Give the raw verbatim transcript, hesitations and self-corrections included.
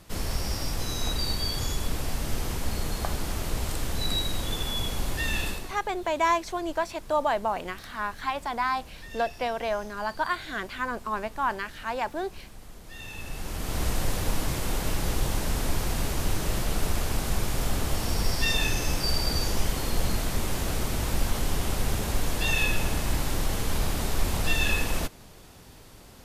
ถ้าเป็นไปได้ช่วงนี้ก็เช็ดตัวบ่อยๆนะคะไข้จะได้ลดเร็วๆเนาะแล้วก็อาหารทานอ่อนๆไว้ก่อนนะคะอย่าเพิ่ง